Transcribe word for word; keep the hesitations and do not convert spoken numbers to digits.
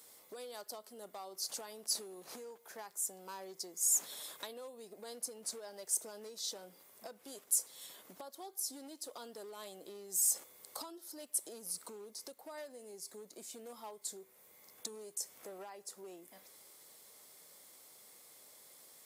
when you're talking about trying to heal cracks in marriages. I know we went into an explanation a bit, but what you need to underline is conflict is good, the quarreling is good if you know how to do it the right way. Yeah.